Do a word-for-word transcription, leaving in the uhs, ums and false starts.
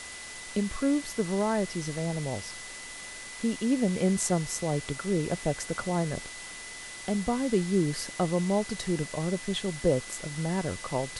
improves the varieties of animals. He even, in some slight degree, affects the climate, and by the use of a multitude of artificial bits of matter called